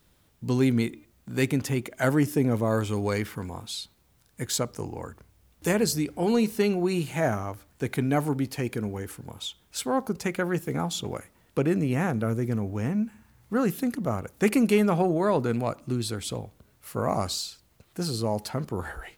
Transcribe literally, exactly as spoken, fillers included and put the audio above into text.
believe me, they can take everything of ours away from us except the Lord. That is the only thing we have that can never be taken away from us. This world could take everything else away. But in the end, are they going to win? Really think about it. They can gain the whole world and what? Lose their soul. For us, this is all temporary.